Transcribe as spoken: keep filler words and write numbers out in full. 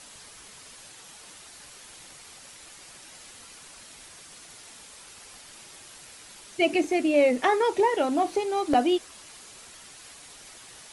¿De qué serie es? Ah, no, claro, no sé, no la vi.